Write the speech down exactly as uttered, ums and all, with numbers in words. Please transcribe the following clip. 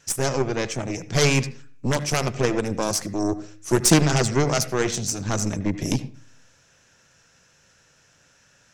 So they're over there trying to get paid, not trying to play winning basketball for a team that has real aspirations and has an M V P.